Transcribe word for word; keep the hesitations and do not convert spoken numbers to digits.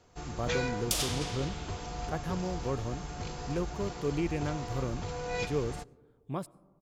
ᱵᱟᱫᱚᱢ ᱞᱟᱹᱣᱠᱟᱹ ᱢᱩᱴᱷᱟᱹᱱ, ᱠᱟᱴᱷᱟᱢᱳ ᱜᱚᱲᱦᱚᱱ, ᱞᱟᱹᱣᱠᱟᱹ ᱛᱚᱞᱤ ᱨᱮᱱᱟᱜ ᱫᱷᱚᱨᱚᱱ, ᱡᱚᱥ, ᱢᱟᱥ